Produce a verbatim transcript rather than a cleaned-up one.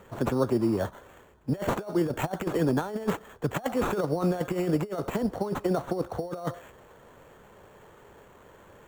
Let's look at the uh, next up. We have the Packers and the Niners. The Packers should have won that game. They gave up ten points in the fourth quarter.